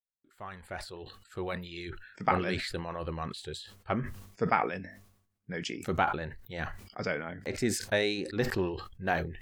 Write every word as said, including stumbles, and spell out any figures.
fine vessel for when you for unleash them on other monsters. Pardon? For battling. No G. For battling, yeah. I don't know. It is a little known